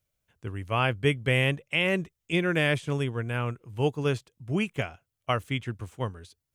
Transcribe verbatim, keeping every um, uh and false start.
The revived big band and internationally renowned vocalist Buika are featured performers.